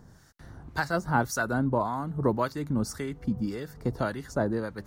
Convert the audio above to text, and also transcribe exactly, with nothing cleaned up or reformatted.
پس از حرف زدن با آن، ربات یک نسخه پی دی اف که تاریخ زده و به